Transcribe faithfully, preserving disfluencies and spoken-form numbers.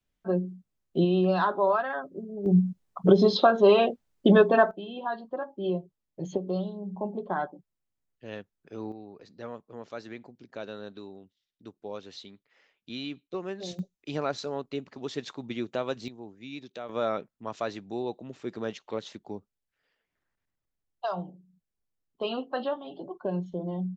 E agora o- eu preciso fazer quimioterapia e radioterapia. Vai ser bem complicado. É, eu, é uma, é uma fase bem complicada, né, do, do pós, assim. E pelo menos Sim. em relação ao tempo que você descobriu, estava desenvolvido, estava uma fase boa, como foi que o médico classificou? Então, tem o estadiamento do câncer, né?